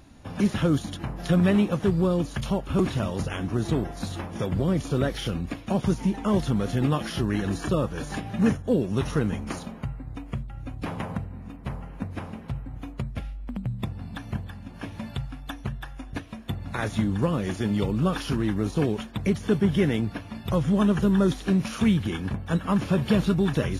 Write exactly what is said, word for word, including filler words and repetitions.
is host to many of the world's top hotels and resorts. The wide selection offers the ultimate in luxury and service with all the trimmings. As you rise in your luxury resort, it's the beginning of one of the most intriguing and unforgettable days